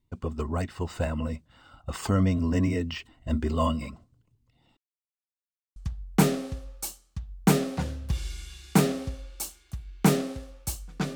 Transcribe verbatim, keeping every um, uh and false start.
of the rightful family, affirming lineage and belonging.